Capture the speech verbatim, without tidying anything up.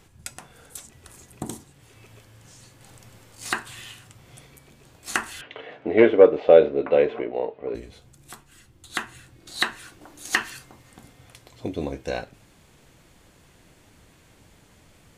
And here's about the size of the dice we want for these. Something like that.